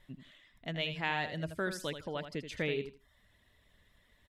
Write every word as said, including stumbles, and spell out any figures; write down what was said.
And they had, in the first like collected trade,